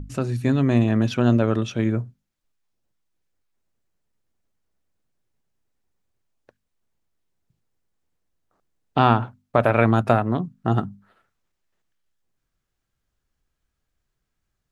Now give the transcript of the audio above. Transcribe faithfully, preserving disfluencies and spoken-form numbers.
Estás diciendo me, me suenan de haberlos oído. Ah, para rematar, ¿no? Ajá.